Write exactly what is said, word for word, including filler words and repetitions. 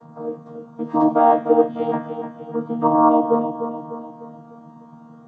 We go back to the